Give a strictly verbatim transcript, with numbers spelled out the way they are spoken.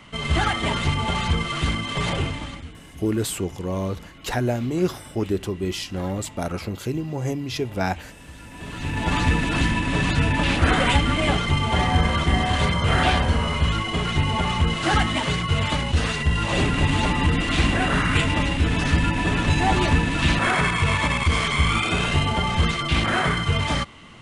قول سقراط کلمه خودتو بشناس براشون خیلی مهم میشه و